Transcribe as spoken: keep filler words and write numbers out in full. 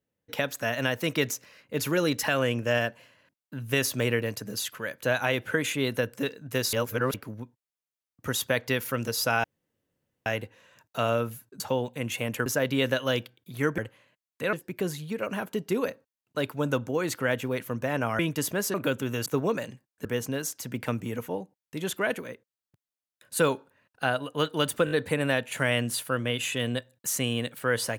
kept that. And I think it's it's really telling that this made it into the script. I, I appreciate that the, this perspective from the side of this whole enchanter, this idea that like you're they don't because you don't have to do it. Like when the boys graduate from Banar, being dismissive, don't go through this. The women, the business to become beautiful, they just graduate. So uh, l- let's put a pin in that transformation scene for a second.